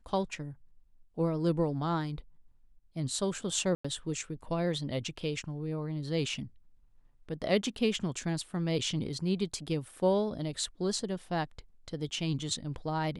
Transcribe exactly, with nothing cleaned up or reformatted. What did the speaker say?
culture, or a liberal mind, and social service, which requires an educational reorganization. But the educational transformation is needed to give full and explicit effect to the changes implied